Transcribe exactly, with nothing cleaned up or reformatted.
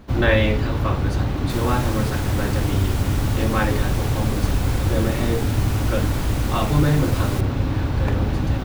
ในทางฝั่งบริษัทผมเชื่อว่าทางบริษัทกำลังจะมีนโยบายในการปกป้องบริษัทเพื่อไม่ให้เกิดเพื่อไม่ให้มันพัง